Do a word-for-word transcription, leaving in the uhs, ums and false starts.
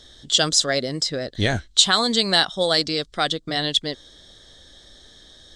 jumps right into it. Yeah. Challenging that whole idea of project management